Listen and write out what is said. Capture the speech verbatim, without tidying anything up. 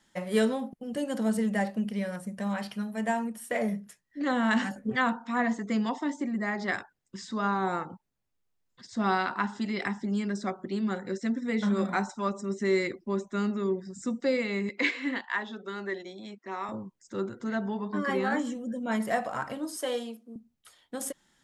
E eu não, não tenho tanta facilidade com criança, então acho que não vai dar muito certo. Ah, Mas, ah, para, você tem maior facilidade. A sua, sua, a filha, a filhinha da sua prima, eu sempre vejo aham. as fotos você postando super ajudando ali e tal, toda, toda boba com Ah, eu criança. ajudo, mas é- ah, eu não sei.